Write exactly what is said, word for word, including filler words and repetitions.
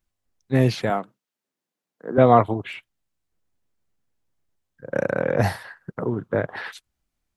ماشي يا عم. لا معرفوش. آه، اقول بقى.